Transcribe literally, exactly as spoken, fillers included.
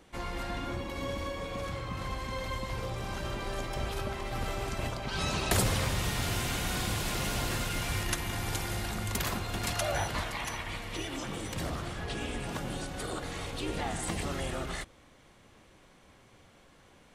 Qué bonito, qué bonito, qué